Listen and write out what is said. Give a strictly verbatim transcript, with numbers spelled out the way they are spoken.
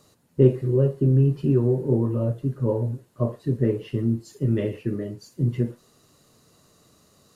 They collected meteorological observations and measurements and took